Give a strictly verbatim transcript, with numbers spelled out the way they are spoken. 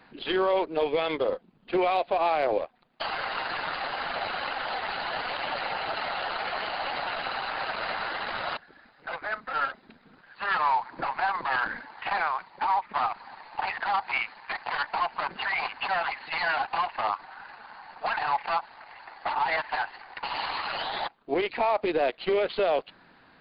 Zero November, two Alpha Iowa. November, zero November, two Alpha. Please copy. Victor Alpha three, Charlie Sierra Alpha, one Alpha, I S S. We copy that, Q S L.